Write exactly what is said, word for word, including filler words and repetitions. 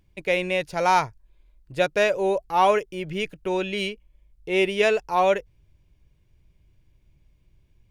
कयने छलाह, जतय ओ आओर इभिक टोली एरियल आओर